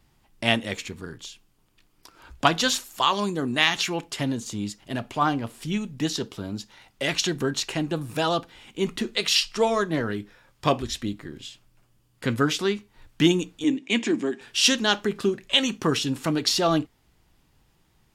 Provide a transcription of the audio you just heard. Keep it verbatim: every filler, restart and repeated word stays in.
and extroverts. By just following their natural tendencies and applying a few disciplines, extroverts can develop into extraordinary public speakers. Conversely, being an introvert should not preclude any person from excelling